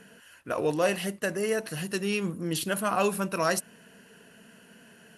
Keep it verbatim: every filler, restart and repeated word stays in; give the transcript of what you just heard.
لا والله الحته ديت الحته دي مش نافعه قوي، فانت لو عايز